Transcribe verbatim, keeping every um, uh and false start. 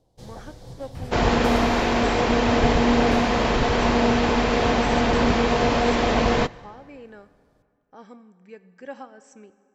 महत्त्वपूर्णभावेन अहं व्यग्रः अस्मि।